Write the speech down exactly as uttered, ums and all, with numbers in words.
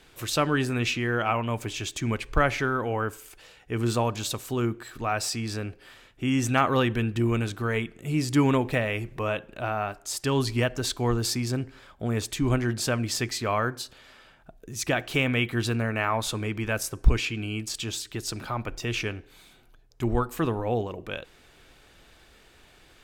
For some reason this year, I don't know if it's just too much pressure or if it was all just a fluke last season, he's not really been doing as great. He's doing okay, but uh, still's yet to score this season. Only has two hundred seventy-six yards. He's got Cam Akers in there now, so maybe that's the push he needs, just to get some competition to work for the role a little bit.